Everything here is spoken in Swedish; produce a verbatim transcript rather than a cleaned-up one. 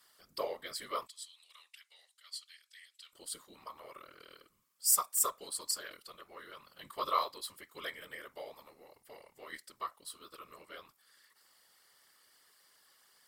dagens Juventus och några år tillbaka. Så det, det är inte en position man har eh, satsat på så att säga, utan det var ju en, en Cuadrado som fick gå längre ner i banan och var, var, var ytterback och så vidare. Nu har vi en